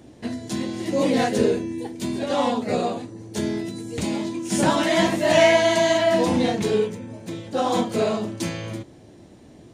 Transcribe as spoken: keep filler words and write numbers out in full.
Pour bien deux temps encore. Sans rien faire, pour bien deux temps encore.